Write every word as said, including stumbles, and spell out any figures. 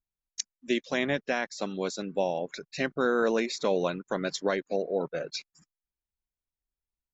The planet Daxam was involved, temporarily stolen from its rightful orbit.